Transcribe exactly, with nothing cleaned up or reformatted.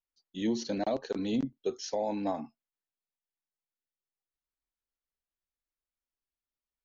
Used in alchemy, but saw none.